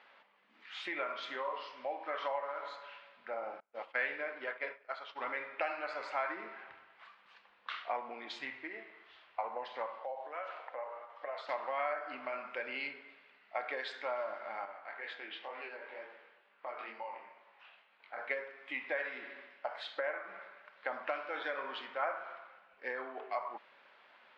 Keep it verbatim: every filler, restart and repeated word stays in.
silenciós, moltes hores de, de feina i aquest assessorament tan necessari al municipi, al vostre poble, per preservar i mantenir aquesta, uh, aquesta història i aquest patrimoni. Aquest criteri expert que amb tanta generositat heu aportat.